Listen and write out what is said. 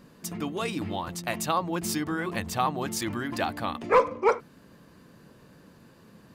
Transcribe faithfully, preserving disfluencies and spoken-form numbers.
the way you want at Tom Woods Subaru and Tom Woods Subaru dot com.